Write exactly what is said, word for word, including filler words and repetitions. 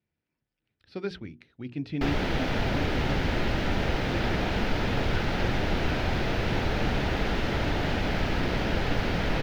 So this week, we continue...